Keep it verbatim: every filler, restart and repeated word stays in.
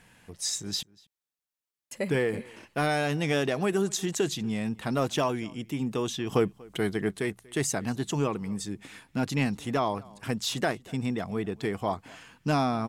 慈禧。对，呃，那个两位都是其实这几年谈到教育，一定都是会对这个最最闪亮、最重要的名字。那今天很提到，很期待听听两位的对话。那